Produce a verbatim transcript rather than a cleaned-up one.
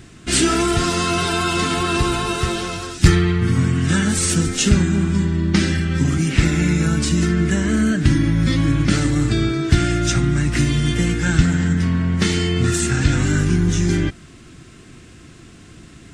몰랐었죠 우리 헤어진다는 건 정말 그대가 내 사랑인 줄